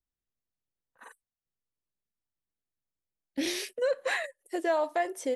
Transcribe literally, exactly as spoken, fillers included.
它叫番茄